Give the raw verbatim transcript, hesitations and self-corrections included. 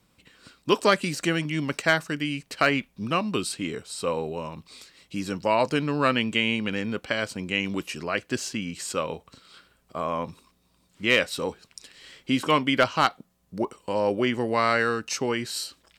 Looks like he's giving you McCaffrey-type numbers here. So um, he's involved in the running game and in the passing game, which you like to see. So, um, yeah, so he's going to be the hot uh, waiver wire choice